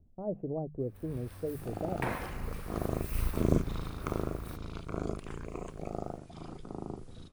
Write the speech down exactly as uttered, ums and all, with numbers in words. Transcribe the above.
I should like to have seen his face at that.